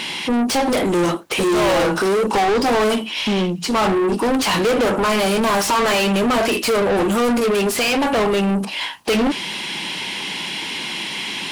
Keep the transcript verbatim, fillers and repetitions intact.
chấp nhận được thì ừ. cứ cố thôi. ừ. Chứ còn cũng chả biết được may là thế nào. Sau này nếu mà thị trường ổn hơn thì mình sẽ bắt đầu mình tính